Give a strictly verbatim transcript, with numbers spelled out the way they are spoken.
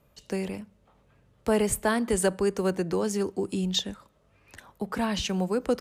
чотири. Перестаньте запитувати дозвіл у інших. У кращому випадку